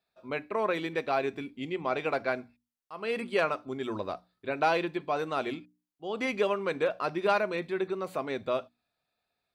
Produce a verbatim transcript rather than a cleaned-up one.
Metro റെയിലിന്റെ കാര്യത്തിൽ ഇനി മറികടക്കാൻ അമേരിക്കയാണ് മുന്നിലുള്ളത്. രണ്ടായിരത്തി പതിനാലിൽ മോദി ഗവൺമെന്റ് അധികാരം ഏറ്റെടുക്കുന്ന സമയത്ത്